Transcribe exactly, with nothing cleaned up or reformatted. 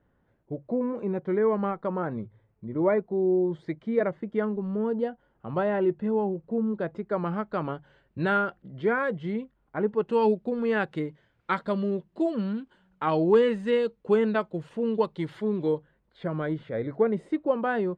hukumu inatolewa mahakamani. Niliwahi kusikia rafiki yangu mmoja ambaye alipewa hukumu katika mahakama, na jaji alipotoa hukumu yake akamhukumu aweze kwenda kufungwa kifungo cha maisha. Ilikuwa ni siku ambayo